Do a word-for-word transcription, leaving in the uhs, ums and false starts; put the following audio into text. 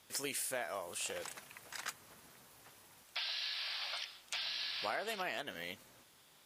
Fat. Oh shit. Why are they my enemy?